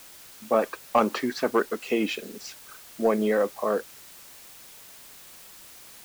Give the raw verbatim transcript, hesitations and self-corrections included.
but on two separate occasions, one year apart.